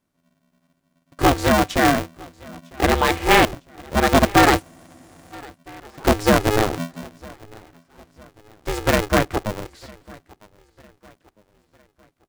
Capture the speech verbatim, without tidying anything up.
Coke Zero Cherry. And in my head, when I go to bed, Coke Zero Vanilla. This has been a great couple weeks.